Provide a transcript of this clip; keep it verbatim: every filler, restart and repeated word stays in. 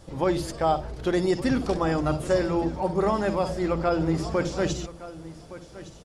Wojska, które nie tylko mają na celu obronę własnej lokalnej społeczności,